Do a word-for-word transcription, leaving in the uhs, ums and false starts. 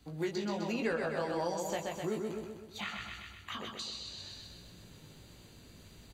Original leader of the Lulsec group. Yeah, ouch.